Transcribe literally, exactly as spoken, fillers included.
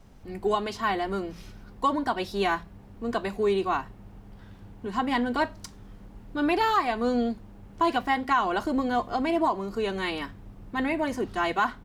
กูว่าไม่ใช่แล้วมึงกูว่ามึงกลับไปเคลียร์มึงกลับไปคุยดีกว่าหรือถ้าไม่งั้นมึงก็มันไม่ได้อ่ะมึงไปกับแฟนเก่าแล้วคือมึงเออไม่ได้บอกมึงคือยังไงอ่ะมันไม่บริสุทธิ์ใจปะ